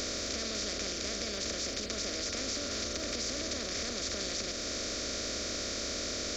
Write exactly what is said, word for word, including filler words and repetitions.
Damos la calidad de nuestros equipos de descanso porque solo trabajamos con las